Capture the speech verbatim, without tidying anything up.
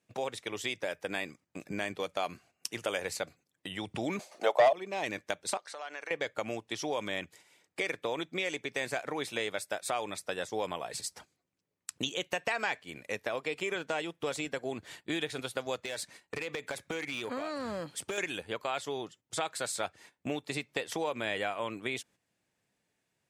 pohdiskelu siitä, että näin, näin tuota Iltalehdessä jutun, joka oli näin, että saksalainen Rebekka muutti Suomeen, kertoo nyt mielipiteensä ruisleivästä, saunasta ja suomalaisista. Niin että tämäkin, että oikein kirjoitetaan juttua siitä, kun yhdeksäntoistavuotias Rebekka Spörl, joka, mm. Spörl, joka asuu Saksassa, muutti sitten Suomeen ja on viisi